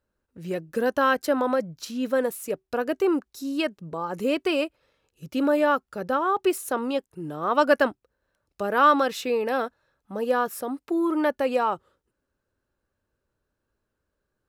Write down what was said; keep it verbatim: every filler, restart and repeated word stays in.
व्यग्रता च मम जीवनस्य प्रगतिं कियत् बाधेते इति मया कदापि सम्यक् नावगतम्। परामर्शेण मया सम्पूर्णतया